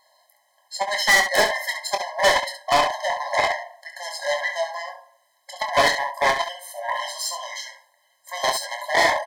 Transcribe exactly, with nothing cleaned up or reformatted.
So we save everything to the right out of the line because every number to the right recorded in four is a solution for this inequality.